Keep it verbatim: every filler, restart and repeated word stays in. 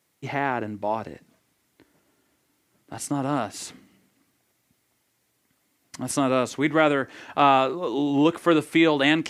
he had and bought it. That's not us. That's not us. We'd rather uh, look for the field and